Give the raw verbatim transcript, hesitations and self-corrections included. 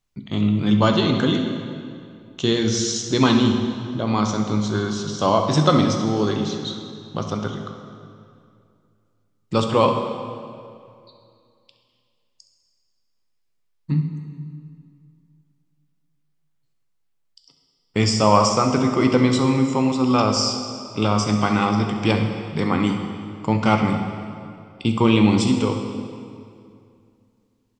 en el Valle, en Cali, que es de maní, la masa, entonces estaba, ese también estuvo delicioso, bastante rico. ¿Lo has probado? ¿Mm? Está bastante rico y también son muy famosas las, las empanadas de pipián, de maní, con carne y con limoncito.